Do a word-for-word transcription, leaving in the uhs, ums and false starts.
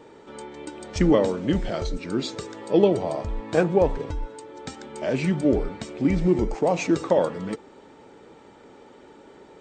To our new passengers, aloha and welcome. As you board, please move across your car to make